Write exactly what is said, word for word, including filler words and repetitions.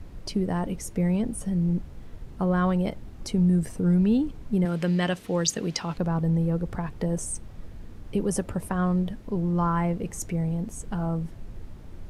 to that experience and allowing it to move through me. You know, the metaphors that we talk about in the yoga practice, it was a profound live experience of